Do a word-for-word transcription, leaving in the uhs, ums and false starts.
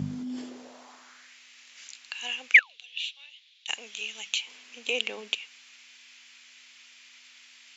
Кораблик большой, так делать, где люди?